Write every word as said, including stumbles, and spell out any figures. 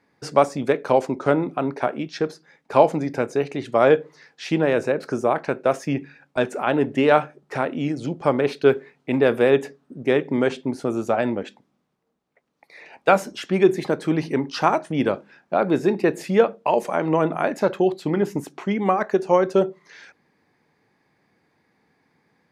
Was Sie wegkaufen können an K I-Chips, kaufen Sie tatsächlich, weil China ja selbst gesagt hat, dass sie als eine der K I-Supermächte in der Welt gelten möchten bzw. sein möchten. Das spiegelt sich natürlich im Chart wider. Ja, wir sind jetzt hier auf einem neuen Allzeithoch, zumindest Pre-Market heute.